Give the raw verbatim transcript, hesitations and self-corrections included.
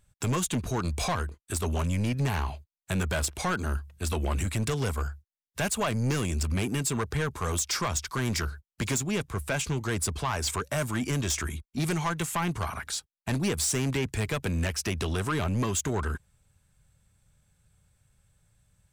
The most important part is the one you need now, and the best partner is the one who can deliver. That's why millions of maintenance and repair pros trust Grainger, because we have professional-grade supplies for every industry, even hard-to-find products. And we have same-day pickup and next-day delivery on most orders.